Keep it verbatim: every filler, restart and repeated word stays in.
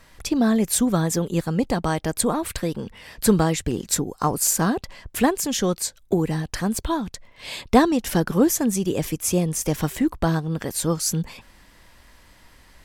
Optimale Zuweisung ihrer Mitarbeiter zu Aufträgen, zum Beispiel zu Aussaat, Pflanzenschutz oder Transport. Damit vergrößern sie die Effizienz der verfügbaren Ressourcen